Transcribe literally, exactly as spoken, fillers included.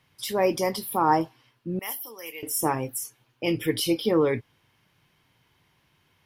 to identify methylated sites in particular.